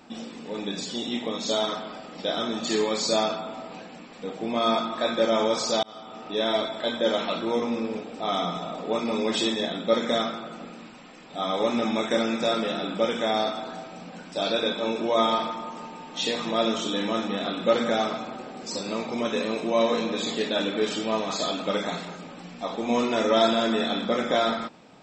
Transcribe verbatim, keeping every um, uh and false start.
wanda cikin ikonsa da amincewarsa da kuma kaddarawarsa ya kaddara haduwarmu a wannan washe mai albarka a wannan makaranta mai albarka tare da ɗan uwa Sheikh Malam Suleiman mai albarka, sannan kuma da ‘yan uwa waɗanda suke ɗalibai su ma masu albarka a kuma wannan rana mai albarka